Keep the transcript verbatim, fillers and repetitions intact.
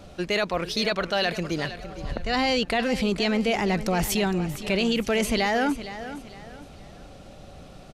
Soltera por gira por toda la Argentina. ¿Te vas a dedicar definitivamente a la actuación? ¿Querés ir por ese lado?